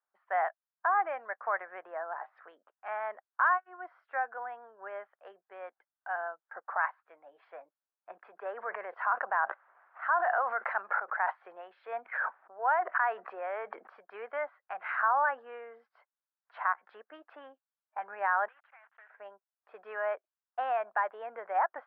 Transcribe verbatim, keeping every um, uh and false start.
that I didn't record a video last week, and I was struggling with a bit of procrastination. And today we're going to talk about how to overcome procrastination, what I did to do this, and how I used ChatGPT and reality transurfing to do it. And by the end of the episode,